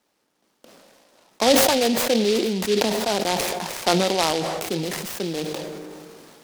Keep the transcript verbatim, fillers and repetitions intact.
Oes angen tynnu unrhyw beth arall allan o'r wal cyn i chi symud?